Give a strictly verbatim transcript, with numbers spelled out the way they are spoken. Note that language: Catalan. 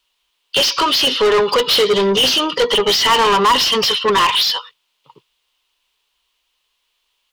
És com si fora un cotxe grandíssim que travessara la mar sense afonar-se.